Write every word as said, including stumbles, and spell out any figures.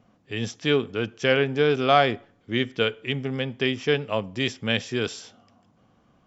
Instead, the challenges lie with the implementation of these measures